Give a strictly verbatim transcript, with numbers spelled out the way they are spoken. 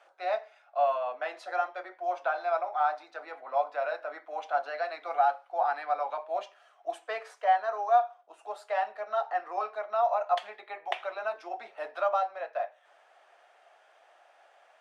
Uh, मैं Instagram पे भी पोस्ट डालने वाला हूँ आज ही, जब ये व्लॉग जा रहा है तभी पोस्ट आ जाएगा, नहीं तो रात को आने वाला होगा पोस्ट। उस पे एक स्कैनर होगा, उसको स्कैन करना, एनरोल करना और अपनी टिकट बुक कर लेना, जो भी हैदराबाद में रहता है।